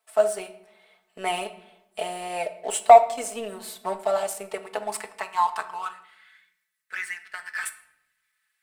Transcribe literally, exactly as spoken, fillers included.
fazer, né? É, os toquezinhos, vamos falar assim, tem muita música que tá em alta agora, por exemplo, da Ana Castela.